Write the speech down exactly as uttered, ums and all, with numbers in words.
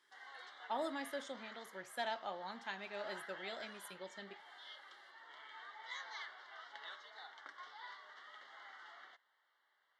All of my social handles were set up a long time ago as The Real Amy Singleton.